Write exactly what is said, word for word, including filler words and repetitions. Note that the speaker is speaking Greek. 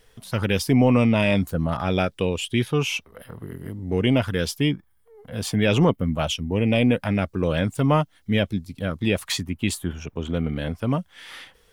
θα χρειαστεί μόνο ένα ένθεμα, αλλά το στήθος μπορεί να χρειαστεί συνδυασμό επεμβάσεων. Μπορεί να είναι ένα απλό ένθεμα, μια απλή αυξητική στήθους όπως λέμε με ένθεμα,